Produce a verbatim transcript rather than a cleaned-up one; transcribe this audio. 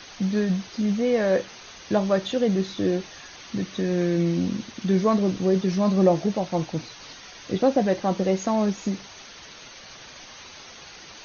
d'utiliser euh, leur voiture et de se de te de joindre ouais, de joindre leur groupe en fin de compte. Et je pense que ça peut être intéressant aussi.